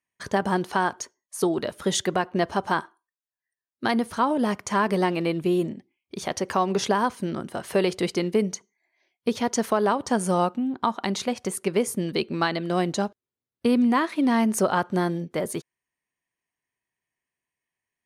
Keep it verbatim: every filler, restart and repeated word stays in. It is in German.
Achterbahnfahrt, so der frisch gebackene Papa. Meine Frau lag tagelang in den Wehen. Ich hatte kaum geschlafen und war völlig durch den Wind. Ich hatte vor lauter Sorgen auch ein schlechtes Gewissen wegen meinem neuen Job. Im Nachhinein, so Adnan, der sich